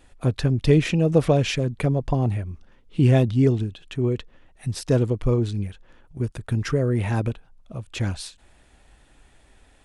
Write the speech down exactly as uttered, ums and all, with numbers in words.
A temptation of the flesh had come upon him. He had yielded to it instead of opposing it with the contrary habit of chastity.